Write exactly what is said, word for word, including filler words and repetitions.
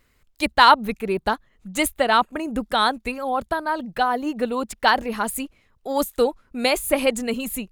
ਕਿਤਾਬ ਵਿਕਰੇਤਾ ਜਿਸ ਤਰ੍ਹਾਂ ਆਪਣੀ ਦੁਕਾਨ 'ਤੇ ਔਰਤਾਂ ਨਾਲ ਗਾਲੀ ਗਲੋਚ ਕਰ ਰਿਹਾ ਸੀ, ਉਸ ਤੋਂ ਮੈਂ ਸਹਿਜ ਨਹੀਂ ਸੀ